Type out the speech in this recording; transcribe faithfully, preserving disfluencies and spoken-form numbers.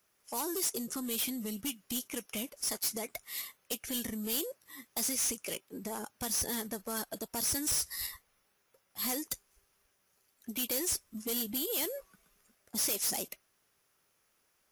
all this information will be decrypted such that it will remain as a secret. The person, the, the person's health details will be in a safe side.